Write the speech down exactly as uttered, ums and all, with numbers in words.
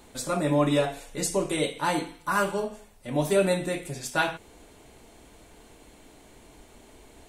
nuestra memoria, es porque hay algo emocionalmente que se está